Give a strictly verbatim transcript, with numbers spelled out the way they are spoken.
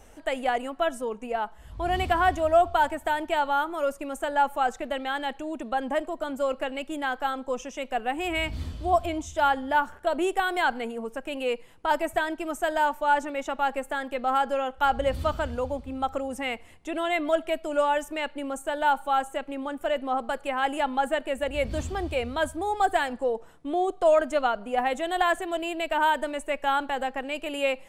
तैयारियों पर जोर दिया। उन्होंने कहा जो लोग पाकिस्तान के अवाम और उसकी मुसल्लह अफवाज के दरमियान अटूट बंधन को कमजोर करने की नाकाम कोशिशें कर रहे हैं वो इंशाअल्लाह कभी कामयाब नहीं हो सकेंगे। पाकिस्तान की मुसल्लह अफवाज हमेशा पाकिस्तान के बहादुर और काबिल फ़ख्र लोगों की मकरूज हैं जिन्होंने मुल्क के तुलो अर्ज़ में अपनी मुसल्लह अफवाज से अपनी मुनफरिद मोहब्बत के हालिया मजहर के जरिए दुश्मन के मज़मूम मज़ाइम को मुंह तोड़ जवाब दिया है। जनरल आसिम मुनीर ने कहा आदम इस्तेहकाम पैदा करने के लिए